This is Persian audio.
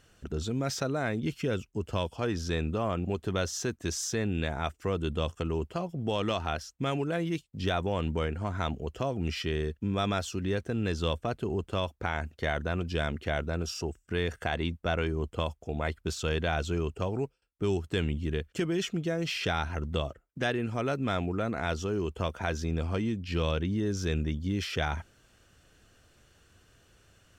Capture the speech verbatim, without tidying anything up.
مثلا یکی از اتاقهای زندان متوسط سن افراد داخل اتاق بالا هست. معمولا یک جوان با اینها هم اتاق میشه و مسئولیت نظافت اتاق، پهن کردن و جمع کردن سفره، خرید برای اتاق، کمک به سایر اعضای اتاق رو به عهده میگیره که بهش میگن شهردار. در این حالت معمولا اعضای اتاق هزینه‌های جاری زندگی شهر